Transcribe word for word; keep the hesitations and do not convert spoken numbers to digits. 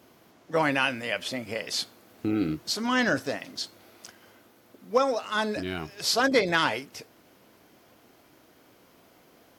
going on in the Epstein case. Hmm. Some minor things. Well, on yeah. Sunday night,